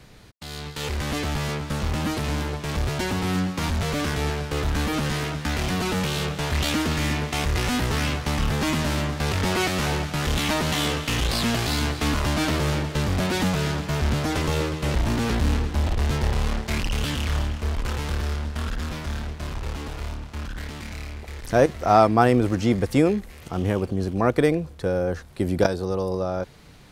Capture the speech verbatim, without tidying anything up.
Hi, uh, my name is Rajiv Bethune. I'm here with Music Marketing to give you guys a little uh,